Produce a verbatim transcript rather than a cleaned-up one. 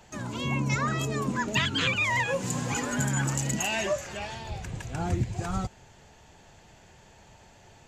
Nice job. Nice job.